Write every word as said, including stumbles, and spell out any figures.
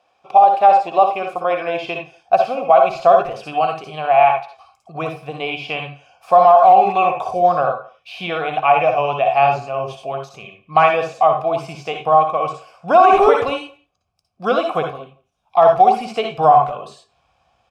podcast. We love hearing from Raider Nation. That's really why we started this. We wanted to interact with the nation from our own little corner here in Idaho that has no sports team, minus our Boise State Broncos. Really quickly, really quickly, our Boise State Broncos